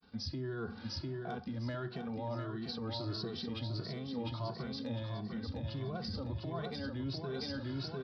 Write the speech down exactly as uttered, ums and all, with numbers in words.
It's here, it's here at the American Water Resources Association's annual conference in beautiful Key West. So before I introduce this, introduce this